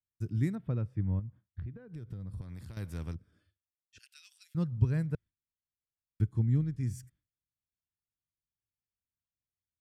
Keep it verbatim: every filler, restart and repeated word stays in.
לי נפל הסימון, חידד לי יותר נכון, אני חי את זה, אבל שאתה לא יכול לבנות ברנד וקומיוניטיז